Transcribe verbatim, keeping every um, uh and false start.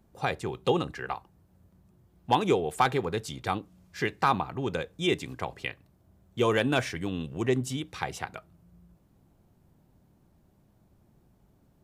快就都能知道。网友发给我的几张是大马路的夜景照片，有人呢使用无人机拍下的。